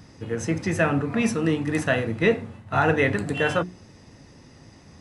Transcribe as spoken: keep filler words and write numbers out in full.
sixty-seven rupees வந்து increase ஆயிருக்கு Bharati Airtel because of